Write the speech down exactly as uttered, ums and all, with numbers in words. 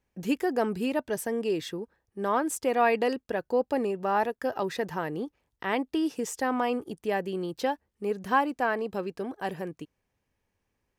धिकगम्भीरप्रसङ्गेषु नान्स्टेरॉयडल् प्रकोपनिवारक औषधानि, एण्टी हिस्टामाइन् इत्यादीनि च निर्धारितानि भवितुम् अर्हन्ति।